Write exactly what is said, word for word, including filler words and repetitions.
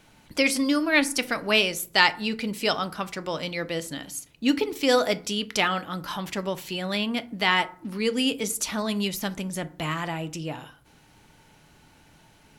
There's numerous different ways that you can feel uncomfortable in your business. You can feel a deep down uncomfortable feeling that really is telling you something's a bad idea.